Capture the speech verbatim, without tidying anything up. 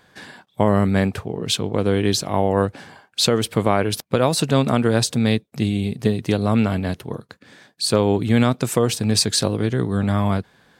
or our mentors, or whether it is our service providers. But also don't underestimate the, the, the alumni network. So you're not the first in this accelerator. We're now at